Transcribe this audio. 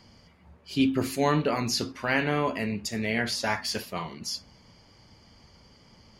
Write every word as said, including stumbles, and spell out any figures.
He performed on soprano and tenor saxophones.